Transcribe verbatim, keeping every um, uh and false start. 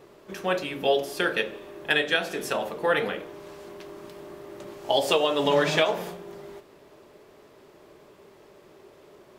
twenty volt circuit and adjust itself accordingly. Also on the lower shelf,